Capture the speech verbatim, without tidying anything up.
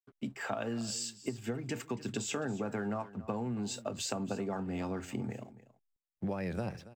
because it's very difficult to discern whether or not the bones of somebody are male or female. Why is that?